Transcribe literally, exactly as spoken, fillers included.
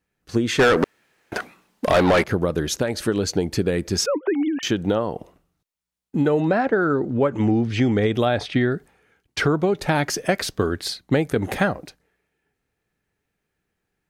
Please share it with I'm Mike Carruthers. Thanks for listening today to Something You Should Know. No matter what moves you made last year, TurboTax experts make them count.